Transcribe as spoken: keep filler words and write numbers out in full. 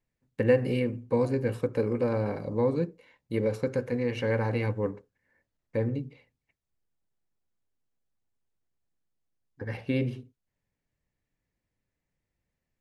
بلان ايه باظت، الخطة الأولى باظت، يبقى الخطة التانية اللي شغال عليها برضه. فاهمني؟ بتحكي لي.